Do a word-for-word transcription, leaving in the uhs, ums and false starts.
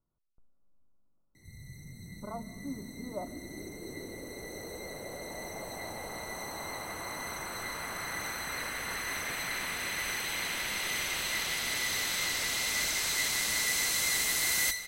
Прости, Свет.